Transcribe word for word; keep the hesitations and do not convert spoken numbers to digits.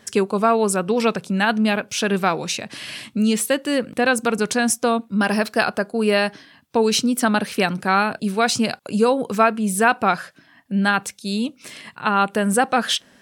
Kiełkowało za dużo, taki nadmiar, przerywało się. Niestety teraz bardzo często marchewkę atakuje połyśnica marchwianka i właśnie ją wabi zapach natki, a ten zapach